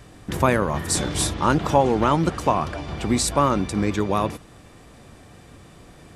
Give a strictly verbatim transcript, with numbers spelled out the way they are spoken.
Fire officers on call around the clock to respond to major wildfires.